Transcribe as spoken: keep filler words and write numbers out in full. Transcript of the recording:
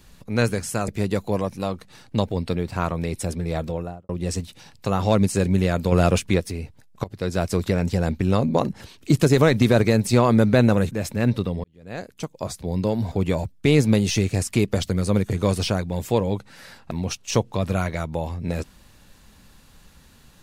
A Nasdaq száz gyakorlatilag naponta nőtt három-négyszáz milliárd dollár. Ugye ez egy talán harmincezer milliárd dolláros piaci kapitalizációt jelent jelen pillanatban. Itt azért van egy divergencia, amiben benne van, hogy ezt nem tudom, hogy jön-e, csak azt mondom, hogy a pénzmennyiséghez képest, ami az amerikai gazdaságban forog, most sokkal drágább a Nasdaq.